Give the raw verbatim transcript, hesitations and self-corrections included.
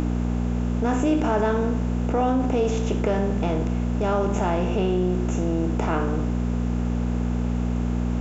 Nasi Padang, prawn paste chicken and Yao Cai Hei Ji Tang.